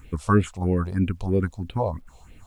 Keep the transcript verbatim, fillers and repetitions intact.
the First Lord into political talk.